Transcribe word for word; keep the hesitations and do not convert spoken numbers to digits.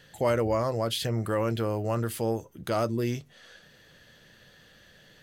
quite a while and watched him grow into a wonderful, godly